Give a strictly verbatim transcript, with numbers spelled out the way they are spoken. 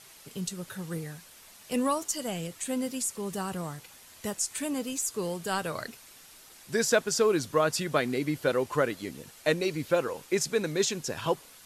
into a career. Enroll today at trinity school dot org. That's trinity school dot org. This episode is brought to you by Navy Federal Credit Union. At Navy Federal, it's been the mission to help